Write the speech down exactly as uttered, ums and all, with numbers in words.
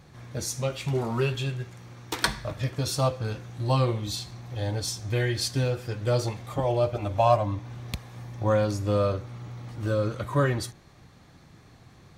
It's much more rigid. I picked this up at Lowe's and it's very stiff. It doesn't curl up in the bottom, whereas the the aquariums